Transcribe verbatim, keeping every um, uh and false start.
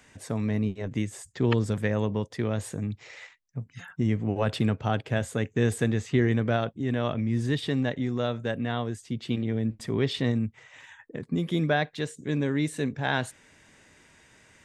So many of these tools available to us, and you watching a podcast like this and just hearing about, you know, a musician that you love that now is teaching you intuition. Thinking back just in the recent past,